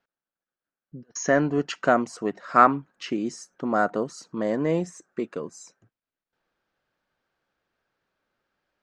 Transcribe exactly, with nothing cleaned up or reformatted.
The sandwich comes with ham, cheese, tomatoes, mayonnaise, pickles.